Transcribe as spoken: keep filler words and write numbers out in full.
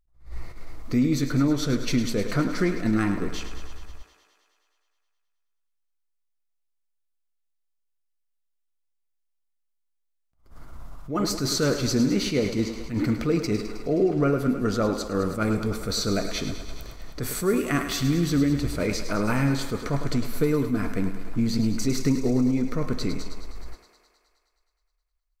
The user can also choose their country and language. Once the search is initiated and completed, all relevant results are available for selection. The free app's user interface allows for property field mapping using existing or new properties.